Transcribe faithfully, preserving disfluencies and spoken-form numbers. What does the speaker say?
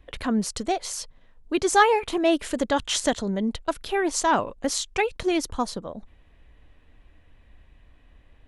It comes to this. We desire to make for the Dutch settlement of Curaçao as straightly as possible.